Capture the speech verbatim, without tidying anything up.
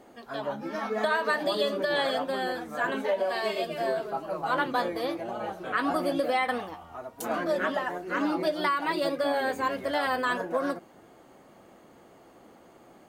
வந்து எங்க எங்க சனம் எங்க குளம் வந்து அம்பு வில்லு வேடணுங்க. அம்பு இல்லாம எங்க சனத்துல நாங்க பொண்ணு